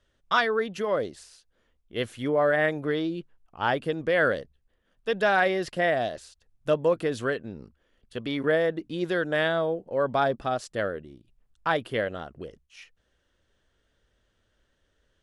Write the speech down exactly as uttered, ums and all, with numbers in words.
I rejoice. If you are angry, I can bear it. The die is cast, the book is written, to be read either now or by posterity. I care not which.